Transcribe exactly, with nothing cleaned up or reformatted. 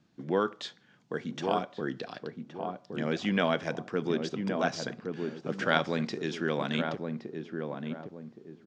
worked, where he taught, where he died. Where he taught, where you know, as you know, I've had the privilege, the blessing of traveling to Israel on eight